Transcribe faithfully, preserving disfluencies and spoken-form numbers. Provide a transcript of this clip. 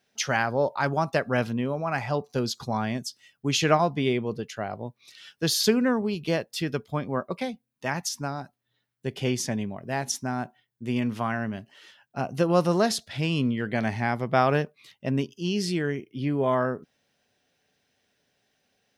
travel. I want that revenue. I want to help those clients. We should all be able to travel. The sooner we get to the point where, okay, that's not the case anymore. That's not the environment. Uh, the, well, the less pain you're going to have about it, and the easier you are